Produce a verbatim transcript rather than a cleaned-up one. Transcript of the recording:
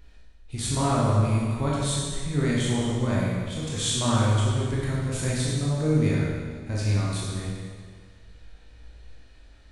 He smiled on me in quite a superior sort of way, such a smile as would have become the face of Malvolio, as he answered me.